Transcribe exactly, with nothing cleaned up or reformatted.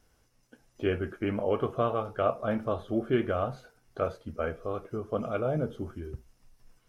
Der bequeme Autofahrer gab einfach so viel Gas, dass die Beifahrertür von alleine zufiel.